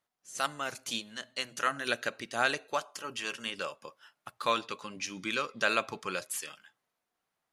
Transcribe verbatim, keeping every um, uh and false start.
San Martín entrò nella capitale quattro giorni dopo, accolto con giubilo dalla popolazione.